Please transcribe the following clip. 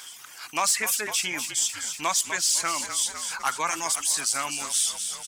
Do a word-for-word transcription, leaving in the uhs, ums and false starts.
Nós refletimos, nós pensamos, agora nós precisamos